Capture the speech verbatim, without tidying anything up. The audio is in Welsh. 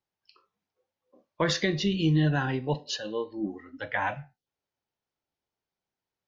Oes gen ti un neu ddau fotel o ddŵr yn dy gar?